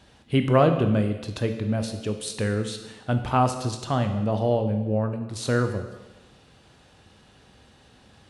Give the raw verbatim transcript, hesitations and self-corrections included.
He bribed a maid to take the message upstairs and passed his time in the hall in warning the server.